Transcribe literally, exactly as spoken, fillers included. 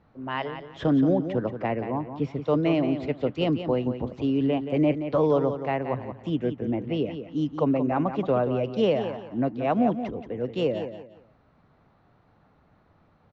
Mal, son muchos los cargos, que se tome un cierto tiempo, es imposible tener todos los cargos al tiro el primer día. Y convengamos que todavía queda, no queda mucho, pero queda.